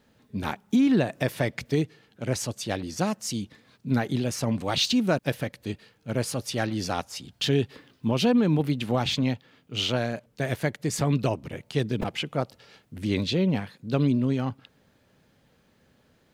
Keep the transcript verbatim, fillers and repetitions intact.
Na ile efekty resocjalizacji, na ile są właściwe efekty resocjalizacji? Czy możemy mówić właśnie, że te efekty są dobre, kiedy na przykład w więzieniach dominują